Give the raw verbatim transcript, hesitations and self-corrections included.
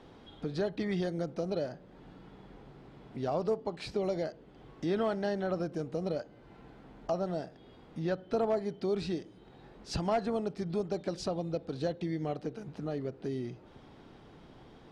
ಪ್ರಜಾ T V ಹೆಂಗಂತಂದ್ರೆ ಯಾವುದೋ ಪಕ್ಷದೊಳಗೆ ಏನೋ ಅನ್ಯಾಯ ನಡೆದೈತಿ ಅಂತಂದ್ರೆ ಅದನ್ನು ಎತ್ತರವಾಗಿ ತೋರಿಸಿ ಸಮಾಜವನ್ನು ತಿದ್ದುವಂಥ ಕೆಲಸ ಬಂದ ಪ್ರಜಾ ಟಿ ವಿ ಮಾಡ್ತೈತೆ ಅಂತ ನಾ ಇವತ್ತು ಈ